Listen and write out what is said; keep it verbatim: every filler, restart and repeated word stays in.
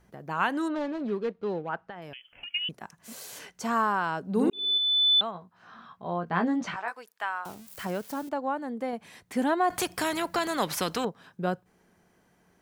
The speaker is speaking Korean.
나누면은 요게 또 왔다예요. 자, 논 어, 나는 잘하고 있다. 다이어트 한다고 하는데 드라마틱한 효과는 없어도 몇